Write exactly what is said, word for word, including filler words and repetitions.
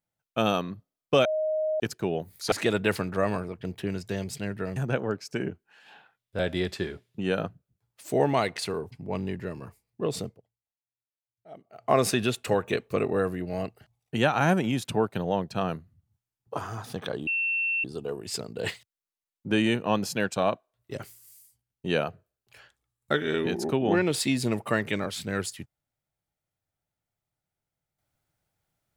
Um, but it's cool. So let's get a different drummer that can tune his damn snare drum. Yeah, that works too. The idea too. Yeah. Four mics or one new drummer. Real simple. Um, honestly, just torque it. Put it wherever you want. Yeah, I haven't used torque in a long time. Uh, I think I use it every Sunday. Do you? On the snare top? Yeah. Yeah. I, it's cool. We're in a season of cranking our snares to